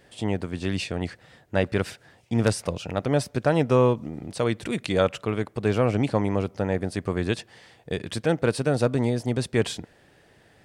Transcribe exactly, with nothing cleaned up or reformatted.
nie dowiedzieli się o nich najpierw inwestorzy. Natomiast pytanie do całej trójki, aczkolwiek podejrzewam, że Michał mi może tutaj najwięcej powiedzieć, czy ten precedens aby nie jest niebezpieczny?